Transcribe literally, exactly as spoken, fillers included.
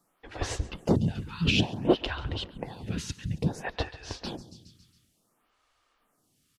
Wir wissen die Kinder wahrscheinlich gar nicht mehr, was eine Kassette ist.